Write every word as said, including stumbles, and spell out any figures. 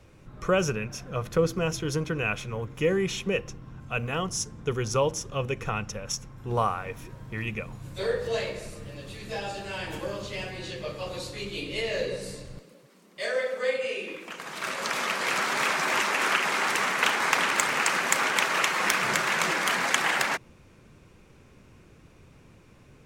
President of Toastmasters International, Gary Schmidt, announced the results of the contest live. Here you go. Third place in the two thousand nine World Championship of Public Speaking is Eric Rady.